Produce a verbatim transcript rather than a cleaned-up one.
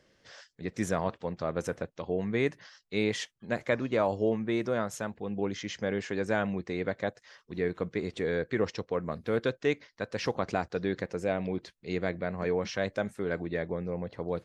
ugye tizenhat ponttal vezetett a Honvéd, és neked ugye a Honvéd olyan szempontból is ismerős, hogy az elmúlt éveket ugye ők a piros csoportban töltötték, tehát te sokat láttad őket az elmúlt években, ha jól sejtem, főleg ugye gondolom, hogyha volt